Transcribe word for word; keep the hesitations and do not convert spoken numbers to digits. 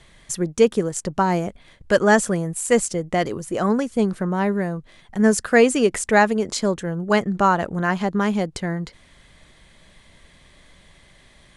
It's ridiculous to buy it, but Leslie insisted that it was the only thing for my room, and those crazy, extravagant children went and bought it when I had my head turned.